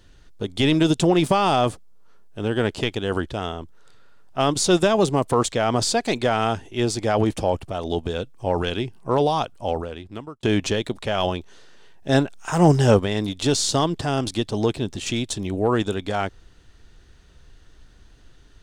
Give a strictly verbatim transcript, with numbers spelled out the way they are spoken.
But get him to the twenty-five, and they're going to kick it every time. Um, so that was my first guy. My second guy is a guy we've talked about a little bit already, or a lot already. Number two, Jacob Cowing. And I don't know, man, you just sometimes get to looking at the sheets and you worry that a guy